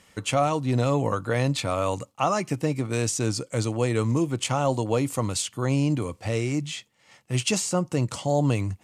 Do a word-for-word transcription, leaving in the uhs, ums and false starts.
A child, you know, or a grandchild, I like to think of this as, as a way to move a child away from a screen to a page. There's just something calming